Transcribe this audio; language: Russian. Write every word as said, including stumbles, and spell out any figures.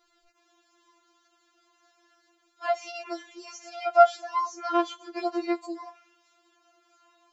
Афина, если я пошла, значит, уже далеко.